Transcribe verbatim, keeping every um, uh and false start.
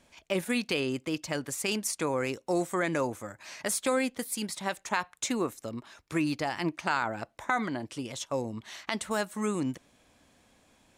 Every day they tell the same story over and over, a story that seems to have trapped two of them, Breda and Clara, permanently at home and to have ruined